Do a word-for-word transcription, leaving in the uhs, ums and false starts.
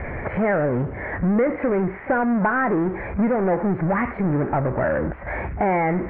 Terry, mentoring somebody, you don't know who's watching you, in other words. And